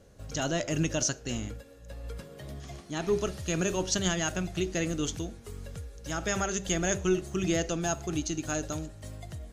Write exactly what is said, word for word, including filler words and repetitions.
ज़्यादा अर्न कर सकते हैं। यहाँ पे ऊपर कैमरे का ऑप्शन है, यहाँ यहाँ पे हम क्लिक करेंगे दोस्तों। यहाँ पे हमारा जो कैमरा खुल खुल गया है, तो मैं आपको नीचे दिखा देता हूँ।